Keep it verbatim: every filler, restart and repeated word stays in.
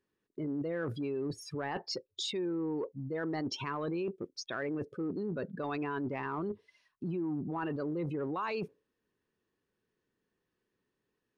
in their view, threat to their mentality, starting with Putin, but going on down. You wanted to live your life.